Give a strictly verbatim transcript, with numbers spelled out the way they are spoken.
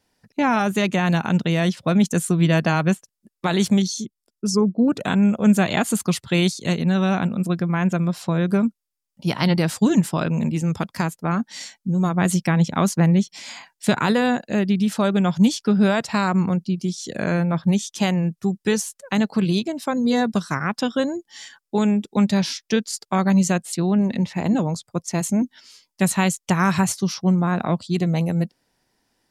Ja, sehr gerne, Andrea. Ich freue mich, dass du wieder da bist, weil ich mich so gut an unser erstes Gespräch erinnere, an unsere gemeinsame Folge, die eine der frühen Folgen in diesem Podcast war. Die Nummer weiß ich gar nicht auswendig. Für alle, die die Folge noch nicht gehört haben und die dich noch nicht kennen, du bist eine Kollegin von mir, Beraterin und unterstützt Organisationen in Veränderungsprozessen. Das heißt, da hast du schon mal auch jede Menge mit